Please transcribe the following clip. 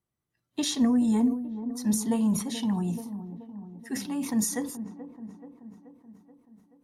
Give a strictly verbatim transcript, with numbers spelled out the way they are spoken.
Icenwiyen ttmeslayen tacenwit. Tutlayt-nsen